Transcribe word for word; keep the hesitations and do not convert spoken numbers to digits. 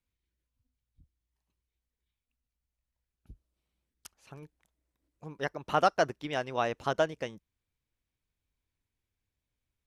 상 음, 약간 바닷가 느낌이 아니고 아예 바다니까